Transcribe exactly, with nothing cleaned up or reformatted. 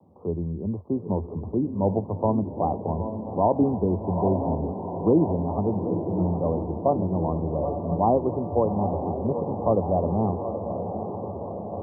creating the industry's most complete mobile performance platform while being based in Beijing, raising one hundred sixty million dollars in funding along the way, and why it was important to have a significant part of that amount